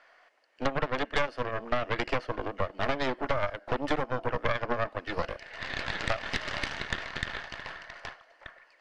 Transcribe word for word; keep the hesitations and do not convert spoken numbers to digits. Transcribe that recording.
இன்னும் கூட வெளிப்படையாக சொல்லணும்னா வெடிக்கையாக சொல்லுதுன்றார். மனைவியை கூட கொஞ்சம் ரொம்ப கூட வேகமாக தான் கொஞ்சம் வர